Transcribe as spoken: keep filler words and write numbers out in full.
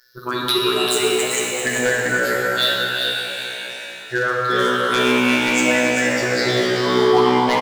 You're going to be in your church. You're going to be